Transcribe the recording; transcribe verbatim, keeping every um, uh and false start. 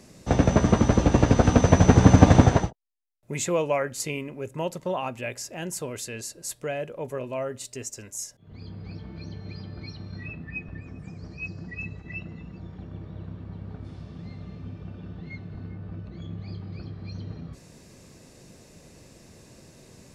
We show a large scene with multiple objects and sources spread over a large distance.